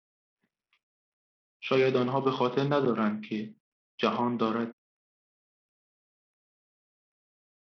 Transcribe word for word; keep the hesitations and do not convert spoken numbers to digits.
شاید آنها به خاطر ندارند که جهان دارد